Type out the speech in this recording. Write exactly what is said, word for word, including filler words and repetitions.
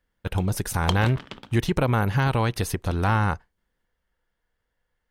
ประถมศึกษานั้นอยู่ที่ประมาณห้าร้อยเจ็ดสิบดอลลาร์